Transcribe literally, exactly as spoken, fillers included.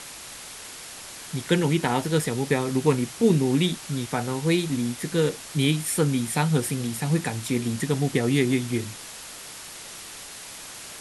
你更容易达到这个小目标。如果你不努力，你反而会离这个你生理上和心理上会感觉离这个目标越来越远。